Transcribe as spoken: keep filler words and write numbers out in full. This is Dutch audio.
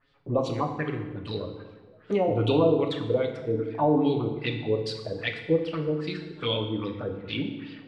Omdat ze macht hebben in de dollar. Ja. De dollar wordt gebruikt in alle mogelijke import- en exporttransacties, zoals bijvoorbeeld tangentien.